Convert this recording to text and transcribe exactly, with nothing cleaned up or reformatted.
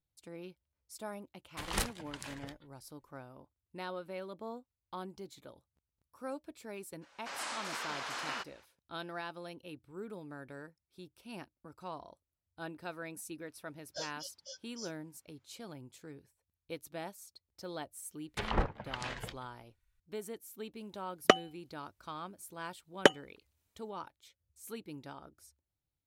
History, starring Academy Award winner Russell Crowe. Now available on digital. Crowe portrays an ex-homicide detective, unraveling a brutal murder he can't recall. Uncovering secrets from his past, he learns a chilling truth. It's best to let sleeping dogs lie. Visit sleepingdogsmovie.com slash Wondery to watch Sleeping Dogs.